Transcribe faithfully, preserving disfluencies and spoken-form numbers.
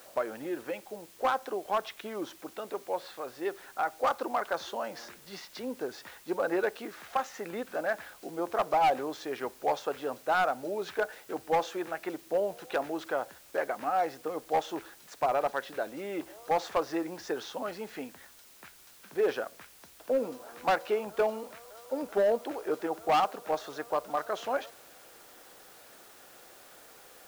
Pioneer vem com quatro hotkeys, portanto eu posso fazer ah, quatro marcações distintas, de maneira que facilita, né, o meu trabalho, ou seja, eu posso adiantar a música, eu posso ir naquele ponto que a música pega mais, então eu posso disparar a partir dali, posso fazer inserções, enfim. Veja, um, marquei então um ponto, eu tenho quatro, posso fazer quatro marcações.